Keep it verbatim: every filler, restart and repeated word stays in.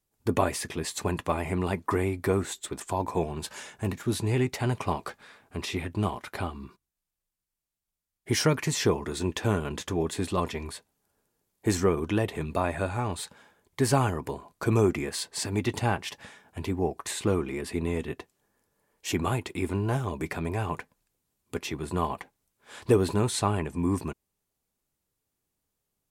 The bicyclists went by him like grey ghosts with foghorns, and it was nearly ten o'clock, and she had not come. He shrugged his shoulders and turned towards his lodgings. His road led him by her house, desirable, commodious, semi-detached, and he walked slowly as he neared it. She might even now be coming out, but she was not. There was no sign of movement.